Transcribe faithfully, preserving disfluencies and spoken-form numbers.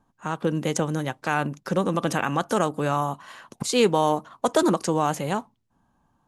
아, 근데 저는 약간 그런 음악은 잘 안 맞더라고요. 혹시 뭐 어떤 음악 좋아하세요?